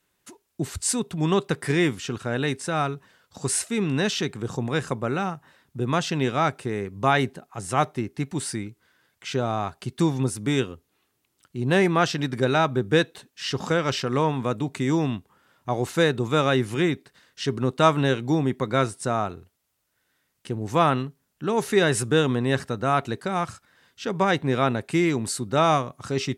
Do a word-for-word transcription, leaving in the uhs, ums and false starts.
הופצו תמונות תקריב של חיילי צה"ל, חושפים נשק וחומרי חבלה במה שנראה כבית עזתי טיפוסי, כשהכיתוב מסביר, הנה מה שנתגלה בבית שוחר השלום והדו-קיום, הרופא דובר העברית שבנותיו נהרגו מפגז צה"ל. כמובן, לא הופיע הסבר מניח את הדעת לכך שהבית נראה נקי ומסודר אחרי